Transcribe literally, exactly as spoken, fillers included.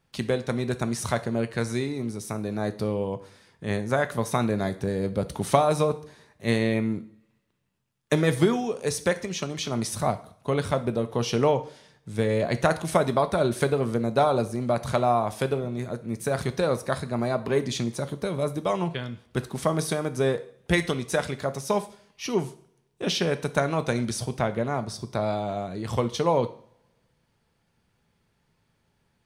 קיבל תמיד את המשחק המרכזי, אם זה Sunday Night או... זה היה כבר Sunday Night בתקופה הזאת. הם הביאו אספקטים שונים של המשחק, כל אחד בדרכו שלו, והייתה תקופה, דיברת על פדרר ונדל, אז אם בהתחלה פדרר ניצח יותר, אז ככה גם היה בריידי שניצח יותר, ואז דיברנו, כן. בתקופה מסוימת זה פייטון ניצח לקראת הסוף, שוב, יש את הטענות, האם בזכות ההגנה, בזכות היכולת שלו,